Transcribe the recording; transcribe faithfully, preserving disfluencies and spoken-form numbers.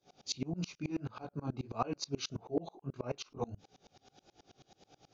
Bei Beziehungsspielen hat man die Wahl zwischen Hoch- und Weitsprung.